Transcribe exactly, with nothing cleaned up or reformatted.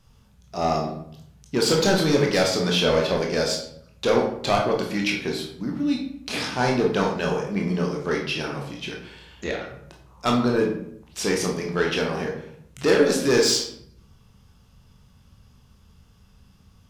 Um, you know, sometimes we have a guest on the show. I tell the guest, don't talk about the future because we really kind of don't know it. I mean, we know the very general future. Yeah. I'm going to say something very general here. There is this